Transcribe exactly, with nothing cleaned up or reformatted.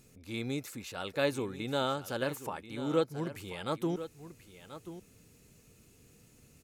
गेमींत फिशालकाय जोडली ना जाल्यार फाटीं उरत म्हूण भियेना तूं?